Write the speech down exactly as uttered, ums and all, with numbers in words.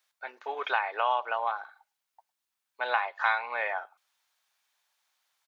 มันพูดหลายรอบแล้วอ่ะมันหลายครั้งเลยอ่ะ